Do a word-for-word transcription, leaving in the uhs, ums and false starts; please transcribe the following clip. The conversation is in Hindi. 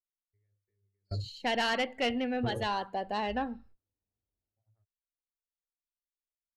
शरारत करने में मजा आता था, है ना।